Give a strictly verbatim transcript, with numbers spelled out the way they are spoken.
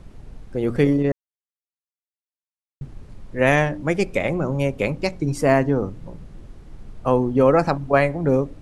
Còn nhiều khi ra mấy cái cảng mà ông nghe cảng Cát Tiên Sa chưa? Ừ, vô đó tham quan cũng được.